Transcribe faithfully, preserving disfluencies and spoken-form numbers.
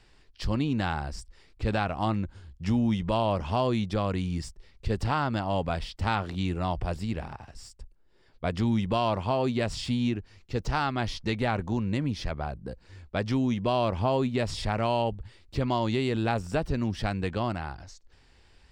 چنین است که در آن جویبارهایی جاری است که طعم آبش تغییر ناپذیر است و جویبارهایی از شیر که طعمش دگرگون نمی شود و جویبارهایی از شراب که مایه لذت نوشندگان است